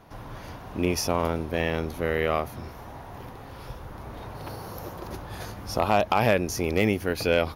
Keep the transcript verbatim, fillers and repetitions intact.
Nissan vans very often. So I, I hadn't seen any for sale.